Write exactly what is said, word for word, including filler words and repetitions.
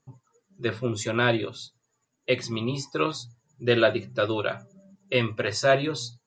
de funcionarios, exministros de la dictadura, empresarios